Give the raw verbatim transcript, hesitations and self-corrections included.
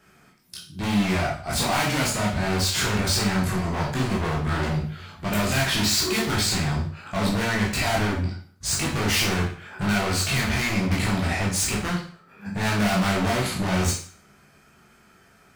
the uh, so I dressed up as Trader Sam from the Walt Disney World version, but I was actually Skipper Sam. I was wearing a tattered Skipper shirt, and I was campaigning to become the head skipper. And uh, my wife was